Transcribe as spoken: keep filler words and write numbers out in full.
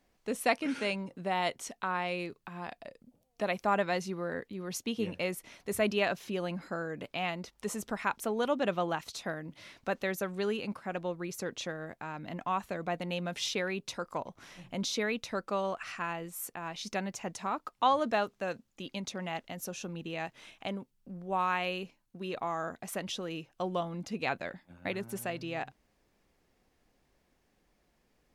The second thing that I uh, that I thought of as you were you were speaking yeah. is this idea of feeling heard. And this is perhaps a little bit of a left turn, but there's a really incredible researcher um, and author by the name of Sherry Turkle. Mm-hmm. And Sherry Turkle has, uh, she's done a TED Talk all about the the internet and social media and why we are essentially alone together, right? It's this idea